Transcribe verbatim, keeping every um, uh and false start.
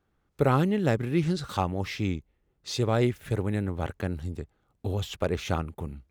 پرانہِ لایبریری ہٕنز خاموشی، سوائے پھِرٕونٮ۪ن ورقن ہٕندِ، اوس پریشان کُن۔